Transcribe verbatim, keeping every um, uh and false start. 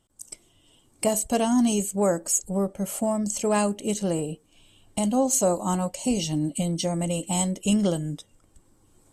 Gasparini's works were performed throughout Italy, and also on occasion in Germany and England.